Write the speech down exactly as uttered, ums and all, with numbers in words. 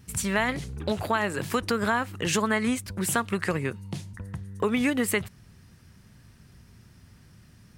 festival, on croise photographes, journalistes ou simples curieux. Au milieu de cette